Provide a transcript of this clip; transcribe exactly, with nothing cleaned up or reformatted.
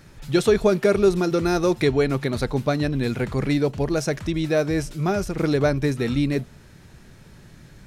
Yo soy Juan Carlos Maldonado, qué bueno que nos acompañan en el recorrido por las actividades más relevantes del I N E.